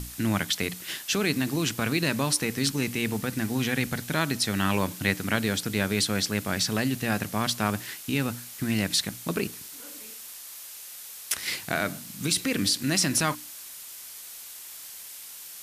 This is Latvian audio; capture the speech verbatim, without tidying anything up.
norakstīt. Šorīt ne gluži par vidē balstītu izglītību, bet ne gluži arī par tradicionālo. Rietumu radio studijā viesojas Liepājas Leļu teātra pārstāve Ieva Kmiļevska. Labrīt! Uh, vispirms, nesen sāk